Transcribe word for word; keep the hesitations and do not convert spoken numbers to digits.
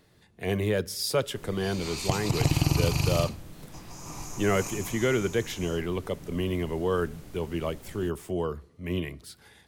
And he had such a command of his language that, uh, you know, if, if you go to the dictionary to look up the meaning of a word, there'll be like three or four meanings.